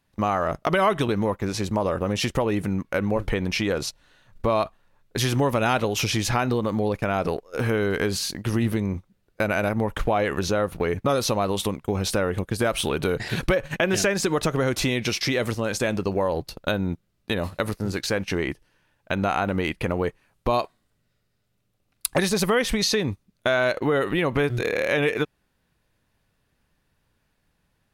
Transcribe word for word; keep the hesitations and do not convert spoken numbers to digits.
Mara. I mean, arguably more because it's his mother. I mean, she's probably even in more pain than she is, but she's more of an adult, so she's handling it more like an adult who is grieving in, in a more quiet, reserved way. Not that some adults don't go hysterical, because they absolutely do, but in the yeah. sense that we're talking about how teenagers treat everything like it's the end of the world, and you know everything's accentuated in that animated kind of way. But I just it's a very sweet scene uh, where you know, but and it,